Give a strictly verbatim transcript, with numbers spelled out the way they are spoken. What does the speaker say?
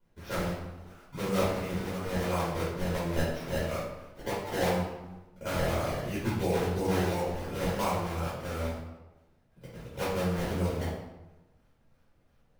Bevakning inom hela landet med de människorna. Stockholm, äh, Göteborg, Borås, Malmö äh, och den Lund.